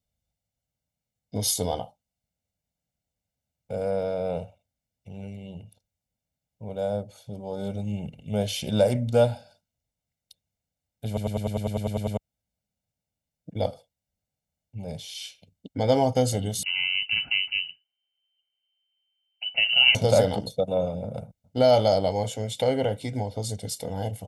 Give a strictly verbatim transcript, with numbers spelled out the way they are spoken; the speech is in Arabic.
نص ملعب. آه... مم، ولعب في البايرن. ماشي اللعيب ده. لا. ماشي. ما دام اعتزل يس. اعتزل متأكد عم. فأنا. لا لا لا، مش مش تايجر اكيد معتزل يس، انا عارف.